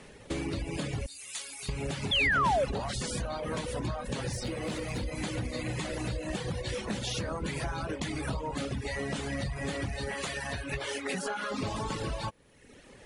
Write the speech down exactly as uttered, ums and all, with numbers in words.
Wash the sorrow from off my skin and show me how to be whole again. 'Cause I'm all